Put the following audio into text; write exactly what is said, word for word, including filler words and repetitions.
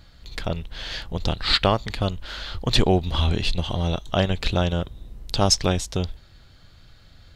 kann und dann starten kann. Und hier oben habe ich noch einmal eine kleine Taskleiste.